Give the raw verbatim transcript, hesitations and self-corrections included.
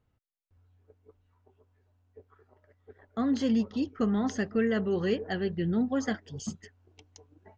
Angeliki commence à collaborer avec de nombreux artistes.